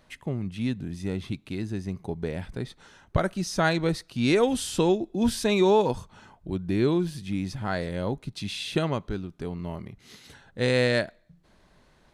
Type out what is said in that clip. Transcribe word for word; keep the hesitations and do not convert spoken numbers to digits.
escondidos e as riquezas encobertas, para que saibas que eu sou o Senhor, o Deus de Israel, que te chama pelo teu nome. É,